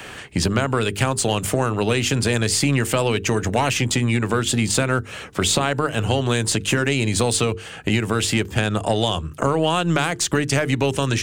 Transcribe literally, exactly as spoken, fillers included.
He's a member of the Council on Foreign Relations and a senior fellow at George Washington University Center for Cyber and Homeland Security, and he's also a University of Penn alum. Erwan, Max, great to have you both on the show.